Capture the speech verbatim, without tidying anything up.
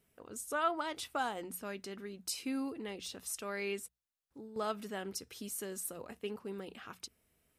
It was so much fun. So I did read two Night Shift stories. Loved them to pieces. So I think we might have to